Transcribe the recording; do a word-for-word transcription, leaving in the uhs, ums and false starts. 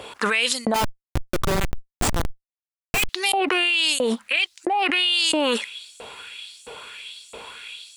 The raven not It may be. It may be.